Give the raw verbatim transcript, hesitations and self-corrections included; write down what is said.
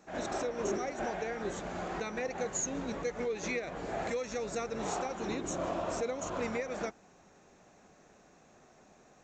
que são os mais modernos da América do Sul em tecnologia que hoje é usada nos Estados Unidos, serão os primeiros da